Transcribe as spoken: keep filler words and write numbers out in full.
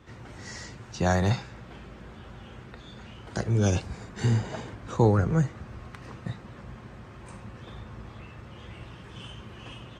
Trời này, tạnh người, khô lắm rồi.